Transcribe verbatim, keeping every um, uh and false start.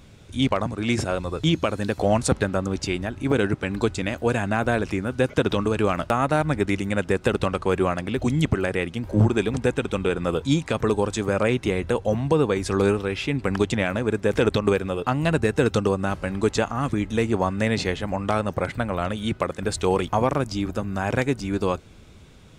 ഈ പടം റിലീസാകുന്നത്. ഈ പടത്തിന്റെ കോൺസെപ്റ്റ് എന്താണെന്ന് വെച്ച് കഴിഞ്ഞാൽ ഇവരൊരു പെൺകൊച്ചിനെ ഒരു അനാഥാലയത്തിൽ നിന്ന് ദത്തെടുത്തോണ്ട് വരുവാണ്. സാധാരണഗതിയിൽ ഇങ്ങനെ ദത്തെടുത്തോണ്ടൊക്കെ വരുവാണെങ്കിൽ കുഞ്ഞു പിള്ളേരായിരിക്കും കൂടുതലും ദത്തെടുത്തോണ്ട് വരുന്നത്. ഈ കപ്പിൾ കുറച്ച് വെറൈറ്റി ആയിട്ട് ഒമ്പത് വയസ്സുള്ള ഒരു റഷ്യൻ പെൺകൊച്ചിനെയാണ് ഇവർ ദത്തെടുത്തോണ്ട് വരുന്നത്. അങ്ങനെ ദത്തെടുത്തോണ്ട് വന്ന ആ പെൺകൊച്ച് ആ വീട്ടിലേക്ക് വന്നതിന് ശേഷം ഉണ്ടാകുന്ന പ്രശ്നങ്ങളാണ് ഈ പടത്തിന്റെ സ്റ്റോറി. അവരുടെ ജീവിതം നരക ജീവിതം